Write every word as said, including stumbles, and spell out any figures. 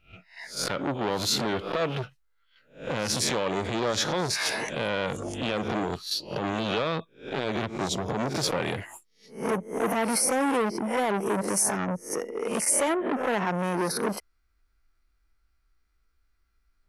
så här, oavslutad eh, social ingenjörskonst eh, gentemot de nya eh, grupperna som kommer till Sverige. Och där du säger ett väldigt intressant exempel på det här med just